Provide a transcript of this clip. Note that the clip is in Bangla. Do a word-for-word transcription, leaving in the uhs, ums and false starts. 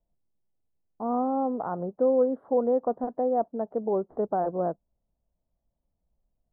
আম, আমি তো ওই ফোনের কথাটাই আপনাকে বলতে পারবো।